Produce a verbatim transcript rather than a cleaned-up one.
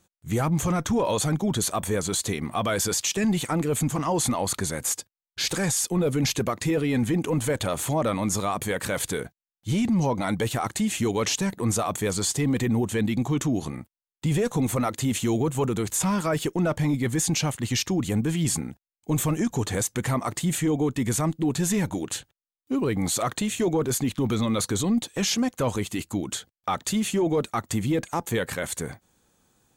Wir haben von Natur aus ein gutes Abwehrsystem, aber es ist ständig Angriffen von außen ausgesetzt. Stress, unerwünschte Bakterien, Wind und Wetter fordern unsere Abwehrkräfte. Jeden Morgen ein Becher Aktivjoghurt stärkt unser Abwehrsystem mit den notwendigen Kulturen. Die Wirkung von Aktivjoghurt wurde durch zahlreiche unabhängige wissenschaftliche Studien bewiesen. Und von Ökotest bekam Aktivjoghurt die Gesamtnote sehr gut. Übrigens, Aktivjoghurt ist nicht nur besonders gesund, es schmeckt auch richtig gut. Aktivjoghurt aktiviert Abwehrkräfte.